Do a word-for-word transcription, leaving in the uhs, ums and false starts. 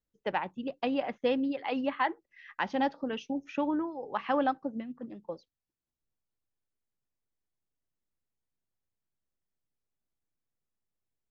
تبعتي لي اي اسامي لاي حد عشان ادخل اشوف شغله واحاول انقذ ما يمكن انقاذه.